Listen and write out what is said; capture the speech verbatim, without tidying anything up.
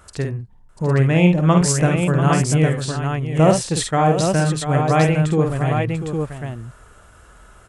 who remained amongst them for nine years, thus describes them when writing to a friend.